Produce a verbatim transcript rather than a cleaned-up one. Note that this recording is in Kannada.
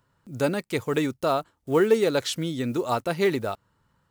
ದನಕ್ಕೆ ಹೊಡೆಯುತ್ತಾ ಒಳ್ಳೆಯ ಲಕ್ಷ್ಮೀ ಎಂದು ಆತ ಹೇಳಿದ.